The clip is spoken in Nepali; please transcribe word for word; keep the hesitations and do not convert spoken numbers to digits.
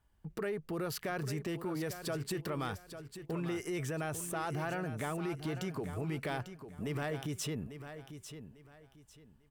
थुप्रै पुरस्कार जितेको यस चलचित्रमा उनले एकजना साधारण गाउँले केटीको भूमिका निभाएकी छिन्।